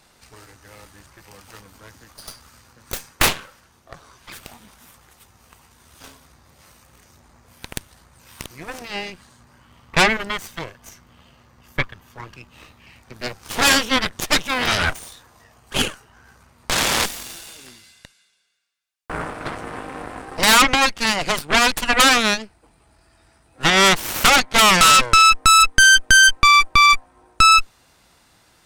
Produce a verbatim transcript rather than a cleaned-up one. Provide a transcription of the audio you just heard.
Swear to God, these people are coming back. You and me, and the misfits. You fucking flunky. It'd be a pleasure to kick your ass. Now making his way to the ring, the Psycho.